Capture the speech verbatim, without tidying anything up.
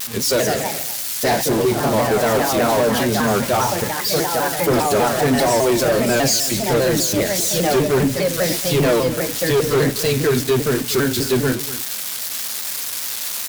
et cetera. That's what we come up with our theologies and our doctrines. Those doctrines always are a mess because different, you know, different thinkers, different churches, different